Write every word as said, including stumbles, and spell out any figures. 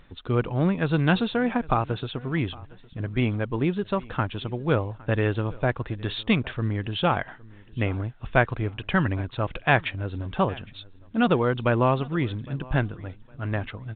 holds good only as a necessary hypothesis of reason in a being that believes itself conscious of a will, that is, of a faculty distinct from mere desire, namely, a faculty of determining itself to action as an intelligence. In other words, by laws of reason independently, unnatural.